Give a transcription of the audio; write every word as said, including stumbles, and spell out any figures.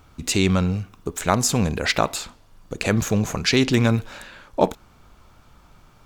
Die Themen Bepflanzung in der Stadt, Bekämpfung von Schädlingen,